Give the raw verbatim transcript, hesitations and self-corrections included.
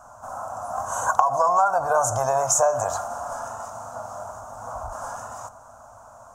Ablamlar da biraz gelenekseldir.